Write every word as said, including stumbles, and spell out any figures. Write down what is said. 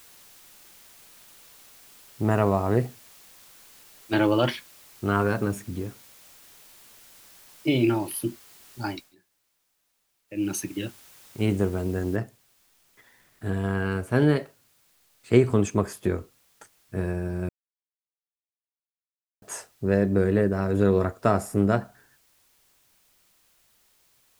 Merhaba abi. Merhabalar. Ne haber? Nasıl gidiyor? İyi ne olsun. Aynı. Senin nasıl gidiyor? İyidir benden de. Ee, seninle şeyi konuşmak istiyorum. Ee, ve böyle daha özel olarak da aslında